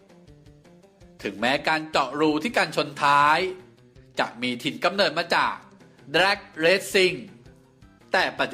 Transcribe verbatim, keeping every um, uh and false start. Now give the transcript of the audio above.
ถึงแม้การเจาะรูที่กันชนท้ายจะมีถิ่นกำเนิดมาจาก Drag Racing แต่ปัจจุบัน